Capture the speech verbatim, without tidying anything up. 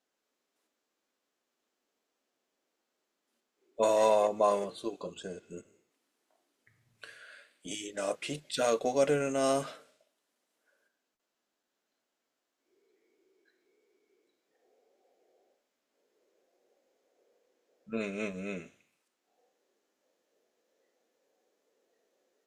ああ、まあ、そうかもしれない。うん。いいな、ピッチャー憧れるな。うんうんうん。